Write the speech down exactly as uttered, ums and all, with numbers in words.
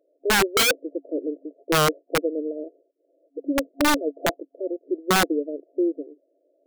While Rose's appointments in schools filled him in life, but he was finally kept a total worthy of Aunt Susan.